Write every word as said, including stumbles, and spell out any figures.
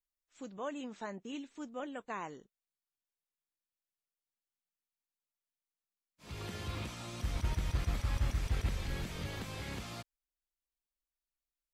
Fútbol infantil, fútbol local.